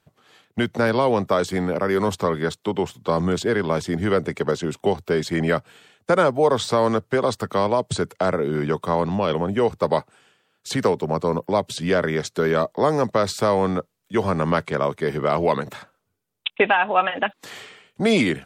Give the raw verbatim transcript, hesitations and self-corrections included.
Nyt näin lauantaisin Radio Nostalgiasta tutustutaan myös erilaisiin hyväntekeväisyyskohteisiin ja tänään vuorossa on Pelastakaa lapset ry, joka on maailman johtava sitoutumaton lapsijärjestö ja langan päässä on Johanna Mäkelä, oikein hyvää huomenta. Hyvää huomenta. Niin,